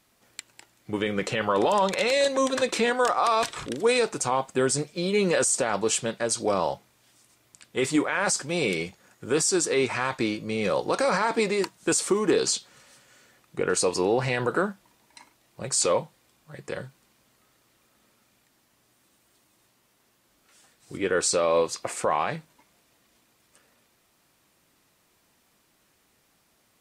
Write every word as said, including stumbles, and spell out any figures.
Moving the camera along and moving the camera up, way at the top, there's an eating establishment as well. If you ask me, this is a happy meal. Look how happy the, this food is. We've got ourselves a little hamburger, like so, right there. We get ourselves a fry.